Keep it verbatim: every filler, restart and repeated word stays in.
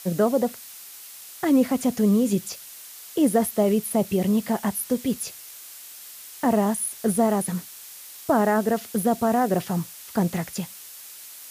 доводов. Они хотят унизить и заставить соперника отступить. Раз за разом. Параграф за параграфом в контракте.